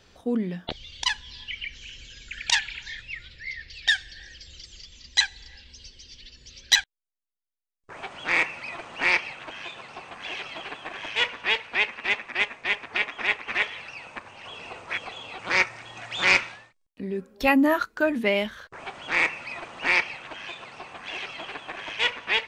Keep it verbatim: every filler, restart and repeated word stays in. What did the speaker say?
roule. Le canard colvert.